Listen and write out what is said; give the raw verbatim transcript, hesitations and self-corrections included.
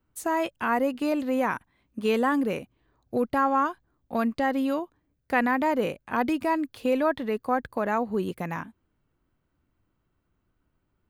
ᱢᱤᱛᱥᱟᱭ ᱟᱨᱮᱜᱮᱞ ᱨᱮᱭᱟᱜ ᱜᱮᱞᱟᱝ ᱨᱮ, ᱚᱴᱟᱣᱟ, ᱚᱱᱴᱟᱨᱤᱭᱳ, ᱠᱟᱱᱟᱰᱟ ᱨᱮ ᱟᱹᱰᱤ ᱜᱟᱱ ᱠᱷᱮᱞᱚᱸᱰ ᱨᱮᱠᱚᱨᱰ ᱠᱚᱨᱟᱣ ᱦᱩᱭ ᱟᱠᱟᱱᱟ ᱾